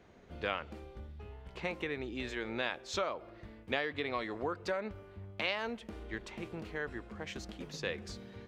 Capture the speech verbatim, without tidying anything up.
Done. Can't get any easier than that. So, now you're getting all your work done, and you're taking care of your precious keepsakes.